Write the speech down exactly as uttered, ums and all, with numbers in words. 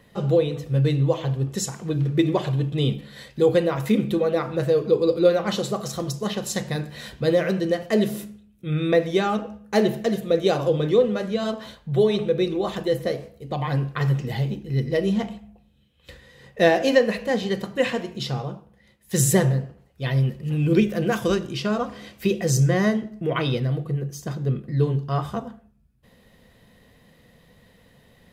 بوينت ما بين واحد والتسعة بين واحد واثنين. لو كنا فهمتوا أنا مثلا لو, لو أنا عشرة ناقص خمسطعش سكند معناه عندنا ألف مليار ألف ألف مليار أو مليون مليار بوينت ما بين واحد إلى طبعا عدد لا نهائي. آه إذا نحتاج إلى تقطيع هذه الإشارة في الزمن، يعني نريد أن نأخذ هذه الإشارة في أزمان معينة. ممكن نستخدم لون آخر.